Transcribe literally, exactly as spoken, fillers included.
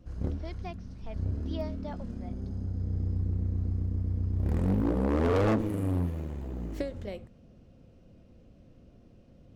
Filplex helfen wir der Umwelt. Filplex.